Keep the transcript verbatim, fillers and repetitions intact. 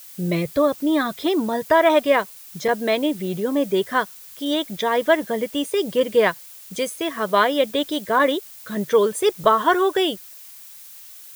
मैं तो अपनी आंखें मलता रह गया जब मैंने वीडियो में देखा कि एक ड्राइवर गलती से गिर गया, जिससे हवाई अड्डे की गाड़ी कंट्रोल से बाहर हो गई।